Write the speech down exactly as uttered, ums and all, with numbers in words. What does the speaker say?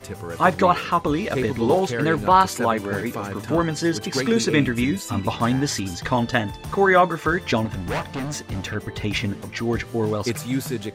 I've got Happily a Bit Lost in their vast library of performances, exclusive interviews, and behind-the-scenes content. Choreographer Jonathan Watkins' interpretation of George Orwell's its usage